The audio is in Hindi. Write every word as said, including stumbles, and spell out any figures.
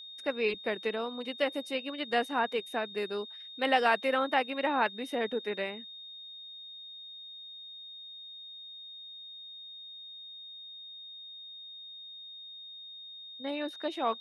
इसका वेट करते रहो। मुझे तो ऐसा चाहिए कि मुझे दस हाथ एक साथ दे दो, मैं लगाते रहूं ताकि मेरा हाथ भी सेट होते रहे। नहीं, उसका शौक